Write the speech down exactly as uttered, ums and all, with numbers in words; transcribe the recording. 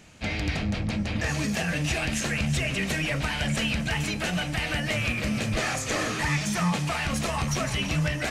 Man without a country, danger to your policy, flashing from a family. Bastard, hacksaw, vile star, crushing human rights.